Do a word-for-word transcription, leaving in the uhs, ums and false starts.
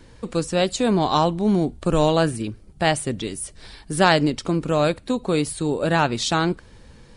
Posvećujemo albumu Prolazi, Passages, zajedničkom projektu koji su Ravi Shankar,